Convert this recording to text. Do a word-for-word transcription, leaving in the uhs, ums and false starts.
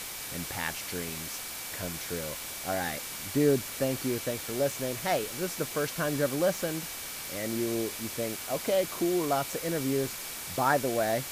and patch dreams come true. Alright, dude, thank you. Thanks for listening. Hey, if this is the first time you've ever listened, and you, you think, okay, cool, lots of interviews. By the way,